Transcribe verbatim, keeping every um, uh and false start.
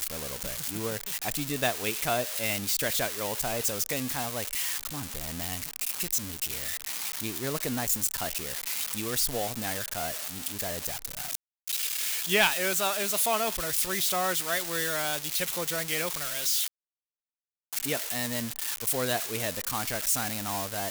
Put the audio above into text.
for a little bit. You were, after you did that weight cut and you stretched out your old tights, I was getting kind of like, come on, Ben, man, get some new gear. You, you're looking nice and cut here. You were swole, now you're cut. You, you got to adapt to that. Yeah, it was a, it was a fun opener. Three stars right where uh, the typical Dragon Gate opener is. Yep, and then before that we had the contract signing and all of that.